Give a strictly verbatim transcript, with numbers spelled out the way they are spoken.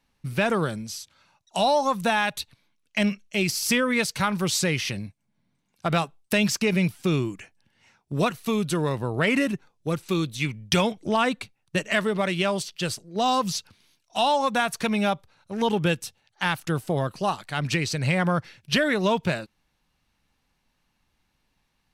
veterans, all of that, and a serious conversation about Thanksgiving food. What foods are overrated, what foods you don't like that everybody else just loves. All of that's coming up a little bit after four o'clock. I'm Jason Hammer. Jerry Lopez